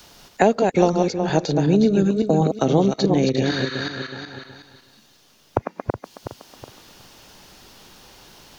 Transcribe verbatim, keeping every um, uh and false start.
Elke plotter hat in minimum oan romte nedich.